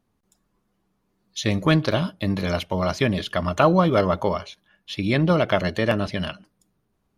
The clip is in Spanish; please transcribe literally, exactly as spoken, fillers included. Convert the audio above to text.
Se encuentra entre las poblaciones Camatagua y Barbacoas, siguiendo la carretera nacional.